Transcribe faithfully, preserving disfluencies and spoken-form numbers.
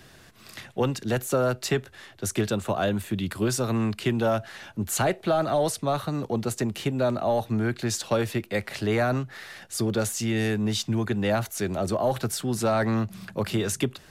Und letzter Tipp, das gilt dann vor allem für die größeren Kinder, einen Zeitplan ausmachen und das den Kindern auch möglichst häufig erklären, so dass sie nicht nur genervt sind. Also auch dazu sagen, okay, es gibt